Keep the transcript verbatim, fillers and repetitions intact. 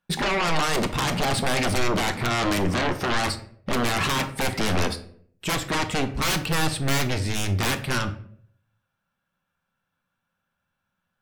Just go online to podcast magazine dot com and vote for us in their Hot fifty list. Just go to podcast magazine dot com.